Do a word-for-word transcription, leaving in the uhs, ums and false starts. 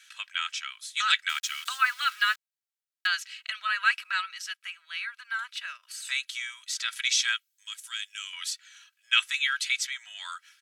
pub nachos. You uh, like nachos. Oh, I love nachos. And what I like about them is that they layer the nachos. Thank you. Stephanie Shemp, my friend, knows nothing irritates me more